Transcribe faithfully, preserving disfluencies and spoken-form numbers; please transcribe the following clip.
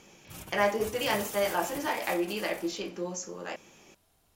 and I totally understand it lah. So that's why I really like appreciate those who like